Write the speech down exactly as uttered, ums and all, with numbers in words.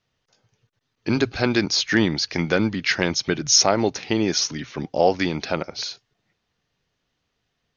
Independent streams can then be transmitted simultaneously from all the antennas.